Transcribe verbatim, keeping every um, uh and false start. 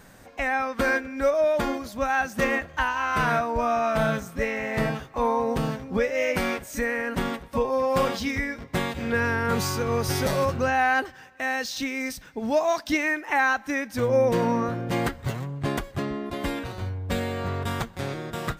Ever knows was that I was there, oh, waiting for you. And I'm so, so glad as she's walking out the door.